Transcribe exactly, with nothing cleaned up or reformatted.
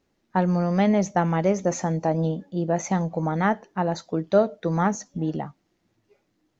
El monument és de Marès de Santanyí i va ser encomanat a l'escultor Tomàs Vila.